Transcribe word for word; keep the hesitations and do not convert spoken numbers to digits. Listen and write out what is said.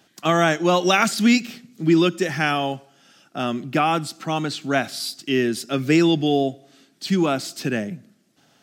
All right, well, last week we looked at how um, God's promised rest is available to us today.